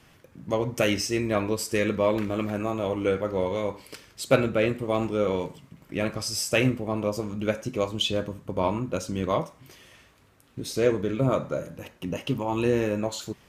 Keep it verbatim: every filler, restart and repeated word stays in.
bare deise inn i andre, stjele ballen mellom hendene og løpe av gårde og spenne bein på hverandre og gjerne kaste stein på hverandre. Altså, du vet ikke hva som skjer på, på banen, det er så mye rart. Du ser på bildet her, det, det, er, ikke, det er ikke vanlig norsk fotball.